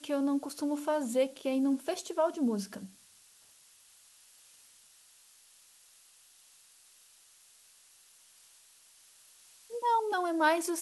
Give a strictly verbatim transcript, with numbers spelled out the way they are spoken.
que eu não costumo fazer, que é ir num festival de música. Não, não é mais